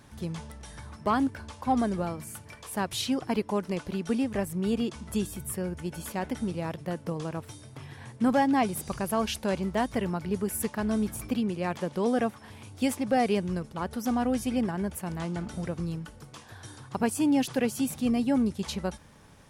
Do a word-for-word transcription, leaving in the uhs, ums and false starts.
Банк Commonwealth сообщил о рекордной прибыли в размере десять целых две десятых миллиарда долларов. Новый анализ показал, что арендаторы могли бы сэкономить три миллиарда долларов, если бы арендную плату заморозили на национальном уровне. Опасения, что российские наемники ЧВК